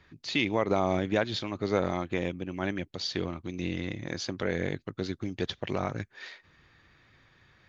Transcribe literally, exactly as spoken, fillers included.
Sì, guarda, i viaggi sono una cosa che bene o male mi appassiona, quindi è sempre qualcosa di cui mi piace parlare.